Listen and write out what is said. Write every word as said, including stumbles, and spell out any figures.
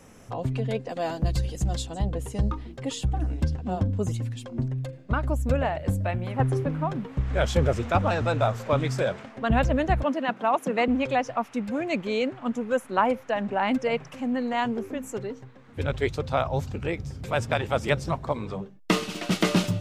Aufgeregt, aber natürlich ist man schon ein bisschen gespannt, aber positiv gespannt. Markus Müller ist bei mir. Herzlich willkommen. Ja, schön, dass ich dabei sein darf. Freue mich sehr. Man hört im Hintergrund den Applaus. Wir werden hier gleich auf die Bühne gehen und du wirst live dein Blind Date kennenlernen. Wie fühlst du dich? Ich bin natürlich total aufgeregt. Ich weiß gar nicht, was jetzt noch kommen soll.